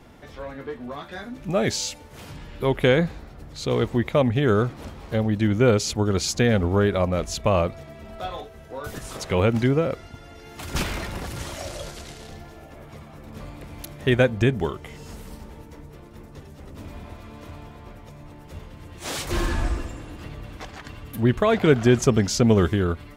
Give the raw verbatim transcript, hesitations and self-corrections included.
Throwing a big rock at him? Nice. Okay. So if we come here and we do this, we're going to stand right on that spot. That'll work. Let's go ahead and do that. Hey, that did work. We probably could have did something similar here.